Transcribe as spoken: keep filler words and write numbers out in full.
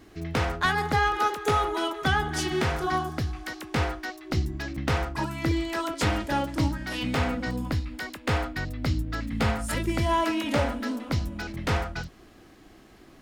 あなたの友達と恋落ちた時のセピア色の